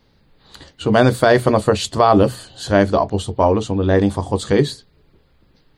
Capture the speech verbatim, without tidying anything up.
Romeinen vijf vanaf vers twaalf schrijft de apostel Paulus onder leiding van Gods geest.